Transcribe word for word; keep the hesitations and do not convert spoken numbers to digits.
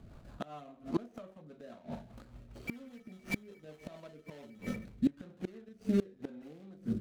Um, let's start from the bell. Here you can see there's somebody called me. You can clearly see the name.